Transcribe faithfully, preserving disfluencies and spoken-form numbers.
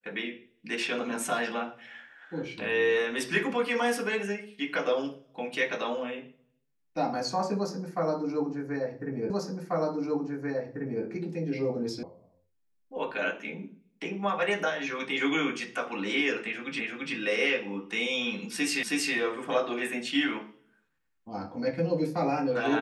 acabei deixando a mensagem lá. Poxa. É, me explica um pouquinho mais sobre eles aí, que cada um, como que é cada um aí. Tá, mas só se você me falar do jogo de V R primeiro. Se você me falar do jogo de V R primeiro, o que, que tem de jogo nesse jogo? Pô, cara, tem, tem uma variedade de jogo. Tem jogo de tabuleiro, tem jogo de, jogo de Lego, tem... Não sei se, não sei se já ouviu falar do Resident Evil. Ah, como é que eu não ouvi falar, né? Eu, ah,